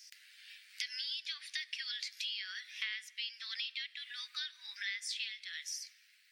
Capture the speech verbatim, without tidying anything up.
The meat of the killed deer has been donated to local homeless shelters.